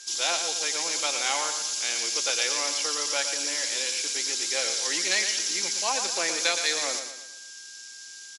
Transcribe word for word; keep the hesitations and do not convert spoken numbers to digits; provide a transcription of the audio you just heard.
That will take only about an hour, and we put that aileron servo back in there, and it should be good to go. Or you can actually, you can fly the plane without the aileron